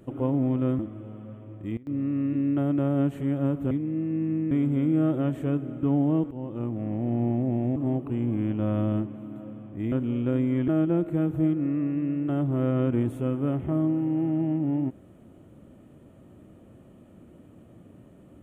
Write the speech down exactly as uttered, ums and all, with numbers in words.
قولا إن ناشئة الليل هي أشد وطئا وقيلا إن الليل لك في النهار سبحا